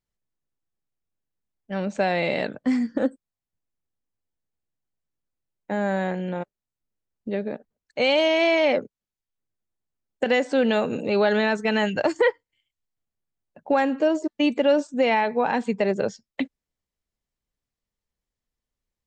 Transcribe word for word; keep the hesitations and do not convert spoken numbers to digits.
Vamos a ver. Ah, no, yo creo. ¡Eh! tres uno, igual me vas ganando. ¿Cuántos litros de agua? Así, tres dos.